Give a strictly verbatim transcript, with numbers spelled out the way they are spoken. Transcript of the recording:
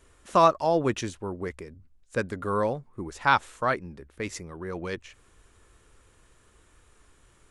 "Thought all witches were wicked," said the girl, who was half frightened at facing a real witch.